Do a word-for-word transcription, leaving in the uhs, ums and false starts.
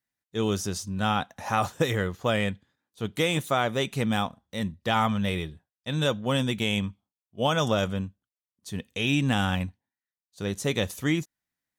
it was just not how they were playing. So game five, they came out and dominated. Ended up winning the game one eleven to eighty-nine. So they take a three